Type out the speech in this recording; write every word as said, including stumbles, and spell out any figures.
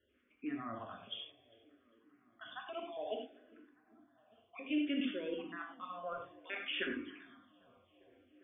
in our lives. Our second call, we can control our actions.